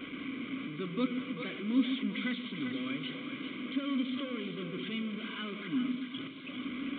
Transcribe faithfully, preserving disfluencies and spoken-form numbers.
The book that most interested the boy told the stories of the famous alchemists.